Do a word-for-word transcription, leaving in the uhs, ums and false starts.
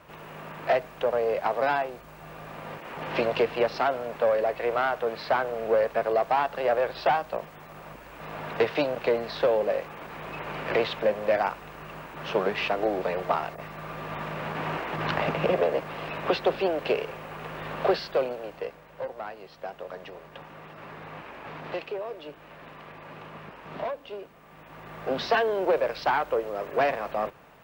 Ettore avrai, finché fia santo e lacrimato il sangue per la patria versato, e finché il sole risplenderà sulle sciagure umane. Ebbene, questo finché, questo limite ormai è stato raggiunto. Perché oggi, oggi un sangue versato in una guerra